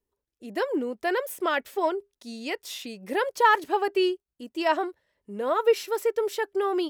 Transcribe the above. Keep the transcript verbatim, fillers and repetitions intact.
इदं नूतनं स्मार्ट्ऴोन् कियत् शीघ्रं चार्ज् भवति इति अहं न विश्वसितुं शक्नोमि!